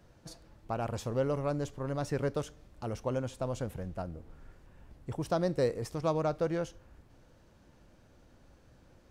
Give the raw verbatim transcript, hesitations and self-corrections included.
para resolver los grandes problemas y retos a los cuales nos estamos enfrentando. Y justamente estos laboratorios